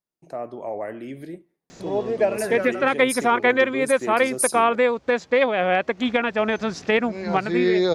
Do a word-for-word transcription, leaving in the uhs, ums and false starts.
ao ar livre। ਤੇ ਜਿਸ ਤਰ੍ਹਾਂ ਕਈ ਕਿਸਾਨ ਕਹਿੰਦੇ ਵੀ ਇਹਦੇ ਸਾਰੇ ਇੰਤਕਾਲ ਦੇ ਉੱਤੇ ਸਟੇ ਹੋਇਆ ਹੋਇਆ, ਤੇ ਕੀ ਕਹਿਣਾ ਚਾਹੁੰਦੇ ਹੋ ਤੁਸੀਂ? ਸਟੇ ਨੂੰ ਮੰਨਦੇ ਹੋ?